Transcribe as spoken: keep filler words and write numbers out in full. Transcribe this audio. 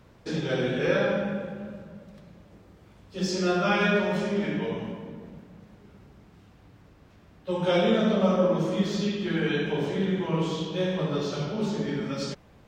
στην Γαλιλαία και συναντάει τον Φίλιππο. Τον καλεί να τον ακολουθήσει και ο Φίλιππος, έχοντας ακούσει τη διδασκαλία